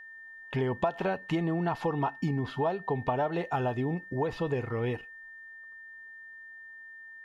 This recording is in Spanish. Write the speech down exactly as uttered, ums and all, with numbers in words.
Cleopatra tiene una forma inusual comparable a la de un hueso de roer.